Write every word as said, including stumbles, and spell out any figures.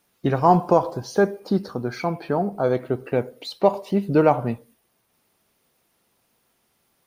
Il remporte sept titres de champion avec le club sportif de l'Armée.